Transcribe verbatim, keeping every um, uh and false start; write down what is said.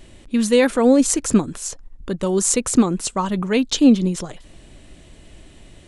He was there for only six months, but those six months wrought a great change in his life.